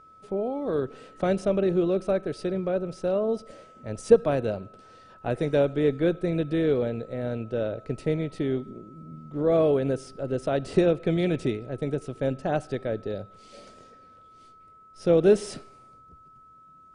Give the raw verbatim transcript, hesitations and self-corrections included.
for, or find somebody who looks like they're sitting by themselves and sit by them. I think that would be a good thing to do, and, and uh, continue to grow in this, uh, this idea of community. I think that's a fantastic idea. So this